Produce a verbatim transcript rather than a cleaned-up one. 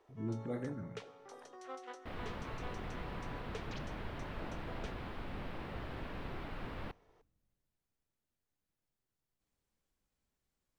Não pra ver não.